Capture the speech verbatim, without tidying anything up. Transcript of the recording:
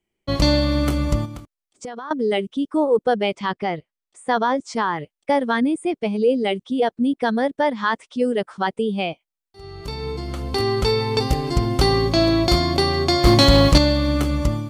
जवाब लड़की को ऊपर बैठाकर। सवाल चार, करवाने से पहले लड़की अपनी कमर पर हाथ क्यों रखवाती है?